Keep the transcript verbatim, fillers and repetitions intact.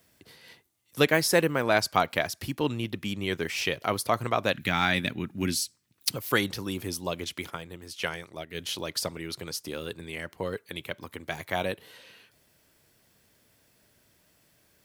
like I said in my last podcast, people need to be near their shit. I was talking about that guy that would was afraid to leave his luggage behind him, his giant luggage, like somebody was going to steal it in the airport, and he kept looking back at it.